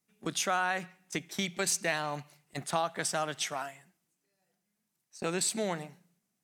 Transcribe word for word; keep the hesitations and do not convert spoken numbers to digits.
would try to keep us down and talk us out of trying. So this morning,